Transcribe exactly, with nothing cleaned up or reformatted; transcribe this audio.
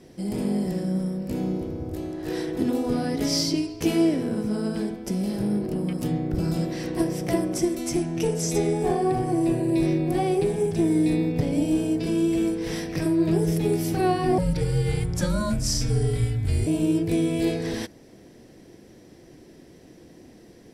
And what does she give a damn about? I've got two tickets to Iron Maiden, baby. Come with me Friday, don't say maybe.